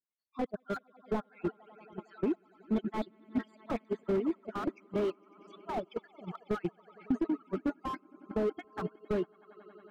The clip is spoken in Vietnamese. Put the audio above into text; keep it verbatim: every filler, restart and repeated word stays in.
hai tập hợp là về thế giới. Năm nay, Ngày Sức khỏe Thế giới có chủ đề sức khỏe cho tất cả mọi người, dung của nước ta với tất cả mọi người.